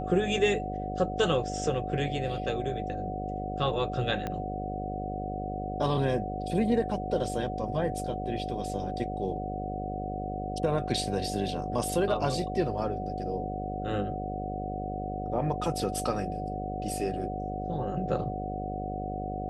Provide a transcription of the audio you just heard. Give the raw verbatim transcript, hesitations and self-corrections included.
古着で買ったのをその古着でまた売るみたいな考えないの？あのね、古着で買ったらさ、やっぱ前使ってる人がさ、結構汚くしてたりするじゃん。まあ、それが味っていうのもあるんだけど、うん。あんま価値はつかないんだよね、リセール。そうなんだ。